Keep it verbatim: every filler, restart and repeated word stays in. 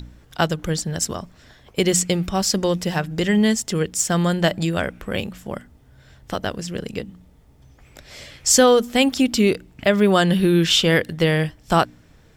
other person as well. It is impossible to have bitterness towards someone that you are praying for. Thought that was really good. So thank you to everyone who shared their thoughts